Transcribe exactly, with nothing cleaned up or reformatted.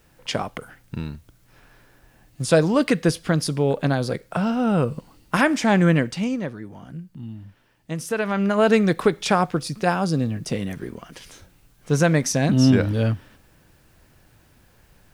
chopper. Mm. And so I look at this principle and I was like, oh, I'm trying to entertain everyone mm. instead of I'm letting the quick chopper two thousand entertain everyone. Does that make sense? Mm, yeah. yeah.